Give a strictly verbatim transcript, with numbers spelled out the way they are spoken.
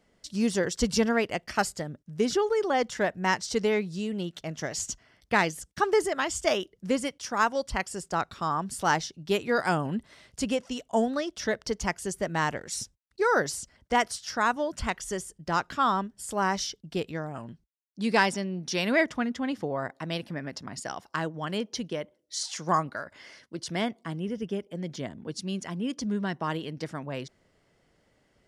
users to generate a custom, visually led trip matched to their unique interests. Guys, come visit my state. Visit traveltexas.com slash get your own to get the only trip to Texas that matters. Yours. That's traveltexas.com slash get your own. You guys, in January of twenty twenty-four, I made a commitment to myself. I wanted to get stronger, which meant I needed to get in the gym, which means I needed to move my body in different ways.